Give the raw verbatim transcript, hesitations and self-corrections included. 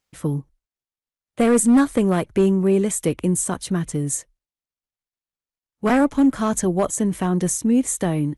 grateful. There is nothing like being realistic in such matters. Whereupon Carter Watson found a smooth stone